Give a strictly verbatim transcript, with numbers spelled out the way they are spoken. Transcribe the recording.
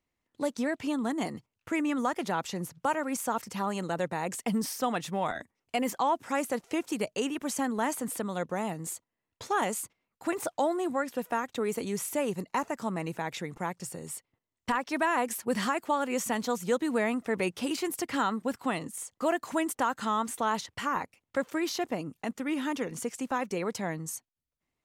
Like European linen, premium luggage options, buttery soft Italian leather bags, and so much more. And is all priced at fifty to eighty percent less than similar brands. Plus, Quince only works with factories that use safe and ethical manufacturing practices. Pack your bags with high-quality essentials you'll be wearing for vacations to come with Quince. Go to quince.com slash pack for free shipping and three sixty-five day returns.